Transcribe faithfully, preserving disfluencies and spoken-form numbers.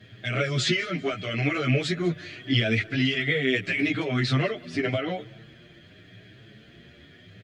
Reducido en cuanto a número de músicos y a despliegue técnico y sonoro. Sin embargo,